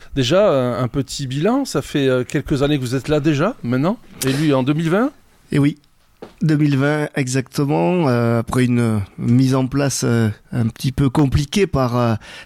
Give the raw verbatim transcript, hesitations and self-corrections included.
Déjà, un petit bilan, ça fait quelques années que vous êtes là déjà, maintenant, élu en deux mille vingt ? Eh oui, deux mille vingt exactement, euh, après une mise en place euh, un petit peu compliquée par euh,